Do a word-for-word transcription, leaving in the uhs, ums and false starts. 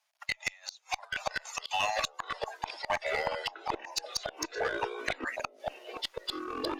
It is part of the phenomenon.